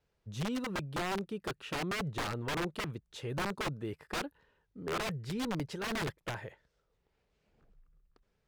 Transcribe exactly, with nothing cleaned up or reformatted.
जीव विज्ञान की कक्षा में जानवरों के विच्छेदन को देखकर मेरा जी मिचलाने लगता है।